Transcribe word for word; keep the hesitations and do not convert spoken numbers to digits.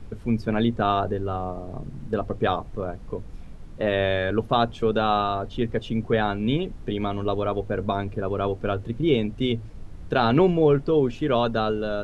funzionalità della, della propria app, ecco. Eh, lo faccio da circa cinque anni, prima non lavoravo per banche, lavoravo per altri clienti. Tra non molto uscirò dal